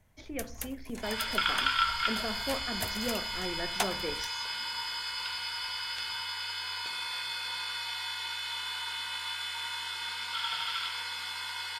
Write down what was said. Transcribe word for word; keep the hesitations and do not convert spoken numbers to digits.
lluosi rhifau cyfan yn fath o adio ailadroddus.